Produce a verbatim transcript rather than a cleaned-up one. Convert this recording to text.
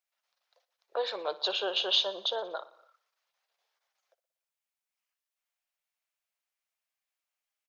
为什么就是是深圳呢？